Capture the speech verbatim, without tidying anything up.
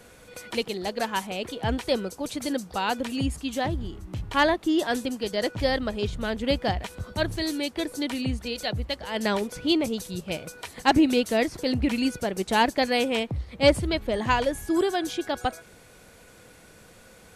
लेकिन लग रहा है कि अंतिम कुछ दिन बाद रिलीज की जाएगी। हालांकि अंतिम के डायरेक्टर महेश मांजरेकर और फिल्म मेकर्स ने रिलीज डेट अभी तक अनाउंस ही नहीं की है। अभी मेकर्स फिल्म की रिलीज पर विचार कर रहे हैं। ऐसे में फिलहाल सूर्यवंशी का पता